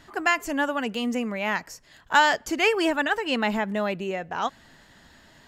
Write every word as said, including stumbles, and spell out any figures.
Welcome back to another one of Games Aim Reacts. Uh, today we have another game I have no idea about.